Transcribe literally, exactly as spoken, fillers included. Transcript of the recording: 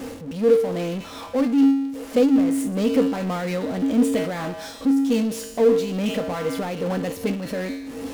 beautiful name, or the famous Makeup by Mario on Instagram, who's Kim's O G makeup artist, right? The one that's been with her